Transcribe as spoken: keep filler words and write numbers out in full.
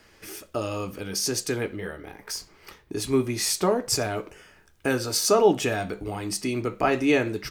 of an assistant at Miramax. This movie starts out as a subtle jab at Weinstein, but by the end, the